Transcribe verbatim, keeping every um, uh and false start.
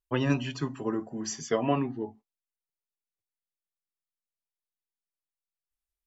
Rien du tout pour le coup, c'est c'est vraiment nouveau.